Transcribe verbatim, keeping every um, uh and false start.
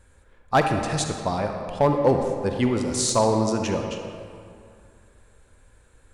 I can testify upon oath that he was as solemn as a judge.